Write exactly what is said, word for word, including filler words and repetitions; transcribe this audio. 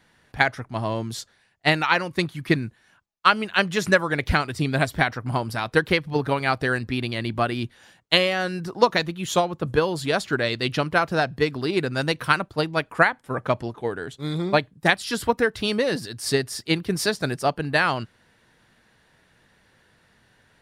Patrick Mahomes. And I don't think you can, I mean, I'm just never going to count a team that has Patrick Mahomes out. They're capable of going out there and beating anybody. And look, I think you saw with the Bills yesterday, they jumped out to that big lead and then they kind of played like crap for a couple of quarters. Mm-hmm. Like, that's just what their team is. It's it's inconsistent. It's up and down.